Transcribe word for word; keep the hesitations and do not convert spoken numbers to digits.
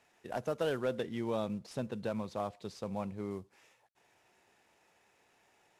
I thought that I read that you um, sent the demos off to someone who